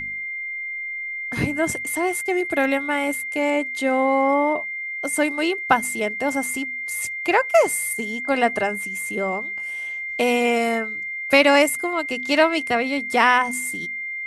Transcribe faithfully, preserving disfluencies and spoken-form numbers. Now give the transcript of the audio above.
Ay, no sé, ¿sabes qué? Mi problema es que yo soy muy impaciente, o sea, sí, sí, creo que sí con la transición, em, pero es como que quiero mi cabello ya así.